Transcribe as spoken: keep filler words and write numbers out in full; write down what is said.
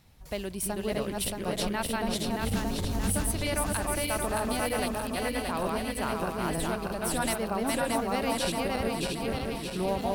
Appello di sangue dolce, vaccinata, vaccinata, San Severo ha arrestato la lamiera dell'età organizzata, la sua abitazione aveva un meno di avere l'uomo